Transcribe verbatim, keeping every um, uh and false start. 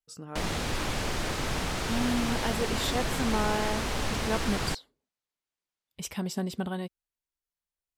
haben? Also ich schätze mal, ich glaube mit, ich kann mich noch nicht mal dran erinnern,